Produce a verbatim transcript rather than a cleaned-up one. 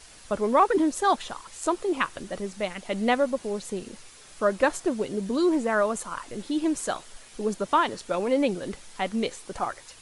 But when Robin himself shot, something happened that his band had never before seen, for a gust of wind blew his arrow aside, and he himself, who was the finest bowman in England, had missed the target.